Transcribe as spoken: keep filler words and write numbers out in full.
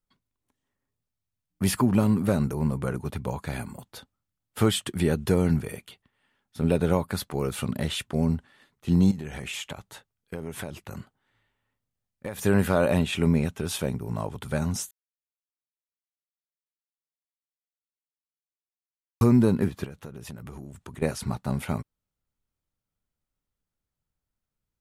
Vid skolan vände hon och började gå tillbaka hemåt. Först via Dörnväg, som ledde raka spåret från Eschborn till Niederhöchstadt, över fälten. Efter ungefär en kilometer svängde hon av åt vänster. Hunden uträttade sina behov på gräsmattan fram.